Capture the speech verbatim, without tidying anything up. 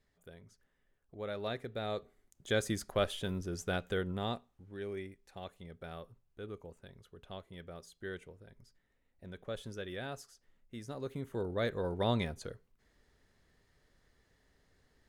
things. What I like about Jesse's questions is that they're not really talking about biblical things. We're talking about spiritual things. And the questions that he asks, he's not looking for a right or a wrong answer.